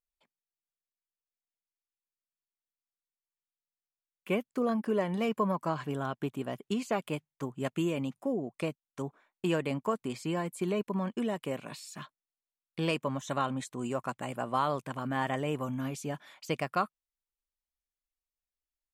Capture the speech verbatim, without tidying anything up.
Kettulan kylän leipomokahvilaa pitivät isä Kettu ja pieni Kuu Kettu, joiden koti sijaitsi leipomon yläkerrassa. Leipomossa valmistui joka päivä valtava määrä leivonnaisia sekä kaksi